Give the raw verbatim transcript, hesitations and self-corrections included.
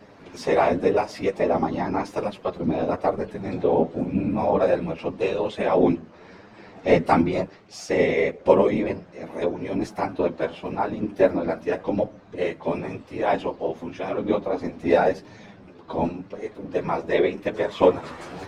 será desde las siete de la mañana hasta las cuatro y media de la tarde, teniendo una hora de almuerzo de doce a una. Eh, también se prohíben reuniones tanto de personal interno de la entidad como eh, con entidades o, o funcionarios de otras entidades con, eh, de más de veinte personas.